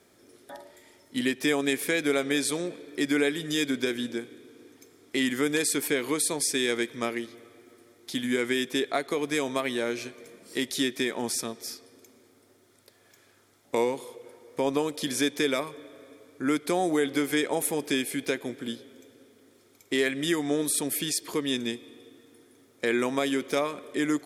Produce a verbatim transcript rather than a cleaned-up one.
Il était en effet de la maison et de la lignée de David, et il venait se faire recenser avec Marie, qui lui avait été accordée en mariage et qui était enceinte. Or, pendant qu'ils étaient là, le temps où elle devait enfanter fut accompli, et elle mit au monde son fils premier-né. Elle l'emmaillota et le